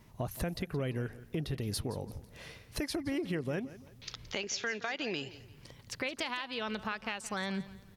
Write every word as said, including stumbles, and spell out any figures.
authentic writer in today's world. Thanks for being here, Lynn. Thanks for inviting me. It's great to have you on the podcast, Lynn.